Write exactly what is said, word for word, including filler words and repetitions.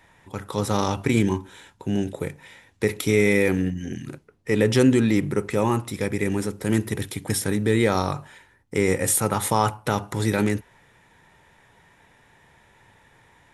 qualcosa prima, comunque, perché mh, e leggendo il libro più avanti capiremo esattamente perché questa libreria è, è stata fatta appositamente